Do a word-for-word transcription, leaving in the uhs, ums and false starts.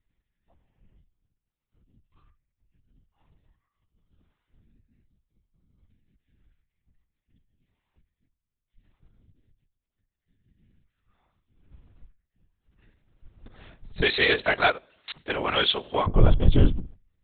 Sí, sí, está claro. Pero bueno, eso juegan con las pensiones